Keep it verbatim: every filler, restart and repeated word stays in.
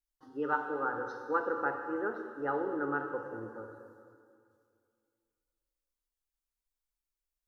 Lleva jugados cuatro partidos y aún no marcó puntos.